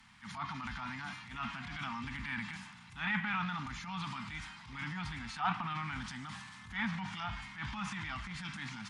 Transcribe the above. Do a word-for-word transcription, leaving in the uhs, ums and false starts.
பார்க்க மறக்காதீங்க. ஏன்னா தட்டுக்கடை வந்துக்கிட்டே இருக்குது. நிறைய பேர் வந்து நம்ம ஷோஸை பற்றி உங்கள் ரிவ்யூஸ் நீங்கள் ஷேர் பண்ணணும்னு நினச்சிங்கன்னா ஃபேஸ்புக்கில் பெப்பர் சிவி அஃபிஷியல் பேஜில்